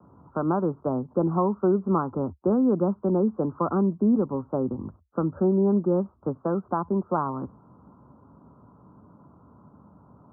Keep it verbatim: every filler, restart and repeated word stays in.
For Mother's Day, then Whole Foods Market. They're your destination for unbeatable savings, from premium gifts to show-stopping flowers.